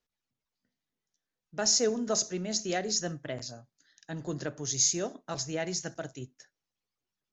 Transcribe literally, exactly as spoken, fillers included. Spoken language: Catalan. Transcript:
Va ser un dels primers diaris d'empresa, en contraposició als diaris de partit.